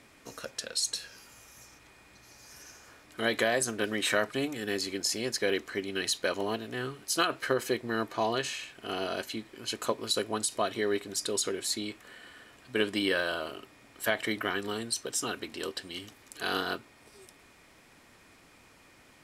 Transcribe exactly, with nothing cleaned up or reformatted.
We'll cut test. Alright guys, I'm done resharpening, and as you can see, it's got a pretty nice bevel on it now. It's not a perfect mirror polish. Uh, if you, there's a couple, there's like one spot here where you can still sort of see a bit of the uh, factory grind lines, but it's not a big deal to me. Uh,